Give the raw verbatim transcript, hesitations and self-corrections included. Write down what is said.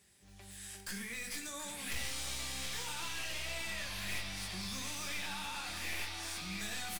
Крикнув Алілуя, не